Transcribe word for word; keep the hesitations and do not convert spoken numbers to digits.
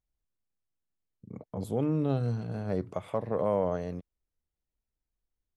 اظن هيبقى حر اه يعني.